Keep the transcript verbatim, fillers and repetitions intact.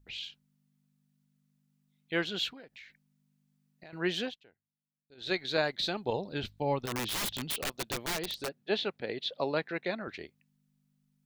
Here's a switch and resistor. The zigzag symbol is for the resistance of the device that dissipates electric energy.